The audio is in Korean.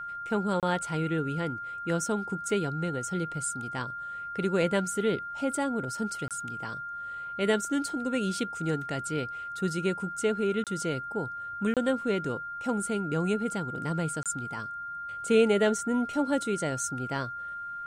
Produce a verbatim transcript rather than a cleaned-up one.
평화와 자유를 위한 여성국제연맹을 설립했습니다. 그리고 애담스를 회장으로 선출했습니다. 애담스는 천구백이십구 년까지 조직의 국제회의를 주재했고 물러난 후에도 평생 명예회장으로 남아있었습니다. 제인 애담스는 평화주의자였습니다.